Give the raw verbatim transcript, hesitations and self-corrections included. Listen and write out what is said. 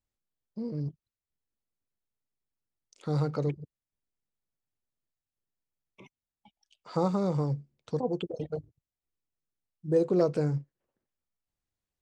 हम्म। हाँ हाँ करो। हाँ हाँ हाँ, थोड़ा बहुत तो आता है। बिल्कुल आता है।